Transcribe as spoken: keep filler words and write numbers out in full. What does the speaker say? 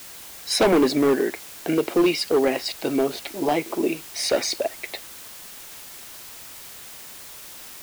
Someone is murdered, and the police arrest the most likely suspect.